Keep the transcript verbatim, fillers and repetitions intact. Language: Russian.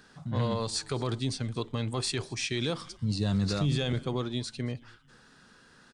mm-hmm. э, с кабардинцами в тот момент во всех ущельях. С князьями, с да. С князьями кабардинскими.